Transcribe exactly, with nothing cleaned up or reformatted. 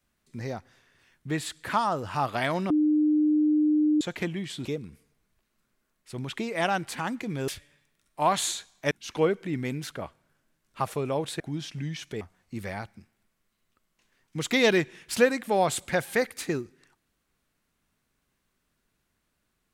her. Hvis karret har revner, så kan lyset igennem. Så måske er der en tanke med os, at skrøbelige mennesker har fået lov til Guds lysbærer i verden. Måske er det slet ikke vores perfekthed